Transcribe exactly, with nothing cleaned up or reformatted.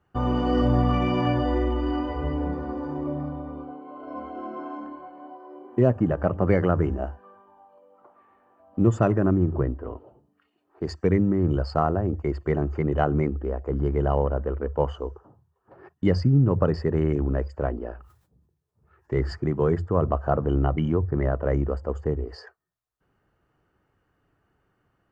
He aquí la carta de Aglavena. No salgan a mi encuentro. Espérenme en la sala en que esperan generalmente a que llegue la hora del reposo, y así no pareceré una extraña. Te escribo esto al bajar del navío que me ha traído hasta ustedes.